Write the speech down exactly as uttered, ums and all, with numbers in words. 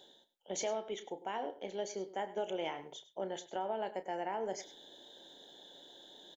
La seu episcopal és la ciutat d'Orleans, on es troba la catedral de Sant Cristòfor.